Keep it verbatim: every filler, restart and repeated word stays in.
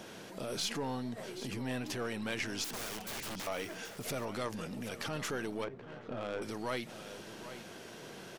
uh, strong humanitarian measures by the federal government, uh, contrary to what uh, the right